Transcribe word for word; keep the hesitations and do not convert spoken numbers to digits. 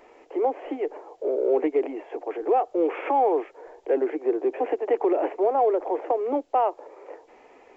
Effectivement, si on, on légalise ce projet de loi, on change la logique de l'adoption, c'est-à-dire qu'à ce moment-là, on la transforme non pas